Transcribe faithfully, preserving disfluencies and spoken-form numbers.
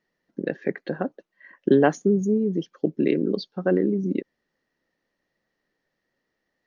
Effekte hat, lassen sie sich problemlos parallelisieren.